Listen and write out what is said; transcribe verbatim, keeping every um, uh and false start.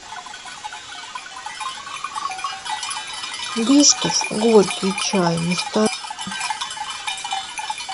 Листов горький чай, не старый.